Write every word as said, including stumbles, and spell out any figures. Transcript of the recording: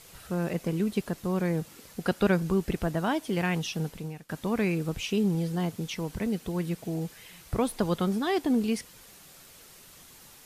это люди, которые, у которых был преподаватель раньше, например, который вообще не знает ничего про методику, просто вот он знает английский